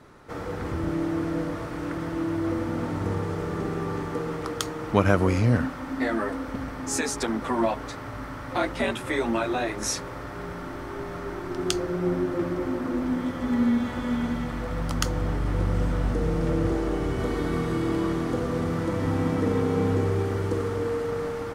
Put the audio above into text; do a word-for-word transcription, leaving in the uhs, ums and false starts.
What have we here? Error. System corrupt. I can't feel my legs.